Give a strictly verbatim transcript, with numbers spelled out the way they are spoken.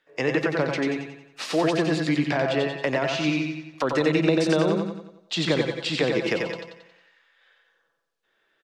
in a different country, forced into this beauty pageant, and now she, if her identity makes known, she's gonna she's gonna get killed.